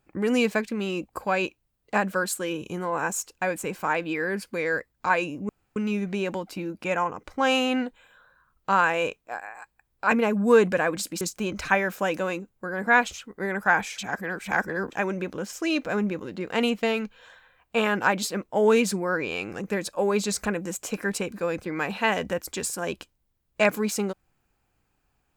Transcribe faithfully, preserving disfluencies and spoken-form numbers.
really affected me quite adversely in the last, I would say, five years, where I wouldn't even be able to get on a plane. I, uh, I mean, I would, but I would just be just the entire flight going, we're gonna crash, we're gonna crash, I wouldn't be able to sleep, I wouldn't be able to do anything, and I just am always worrying. Like, there's always just kind of this ticker tape going through my head that's just like, every single